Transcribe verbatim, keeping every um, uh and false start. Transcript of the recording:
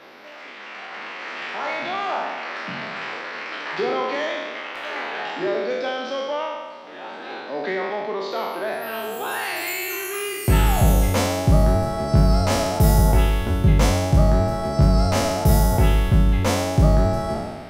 How you doing? Doing okay? You had a good time so far? Yeah. Okay, I'm gonna put a stop to that.